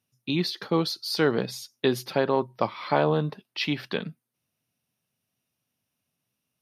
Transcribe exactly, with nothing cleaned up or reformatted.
East Coast service is titled the Highland Chieftain.